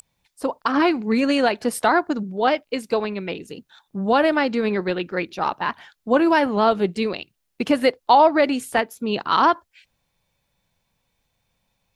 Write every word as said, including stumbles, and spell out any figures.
So I really like to start with what is going amazing. What am I doing a really great job at? What do I love doing? Because it already sets me up